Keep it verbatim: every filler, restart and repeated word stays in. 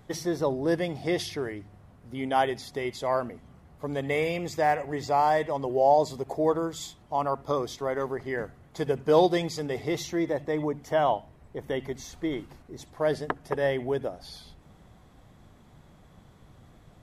This is a living history of the United States Army. From the names that reside on the walls of the quarters on our post right over here, to the buildings and the history that they would tell if they could speak, is present today with us.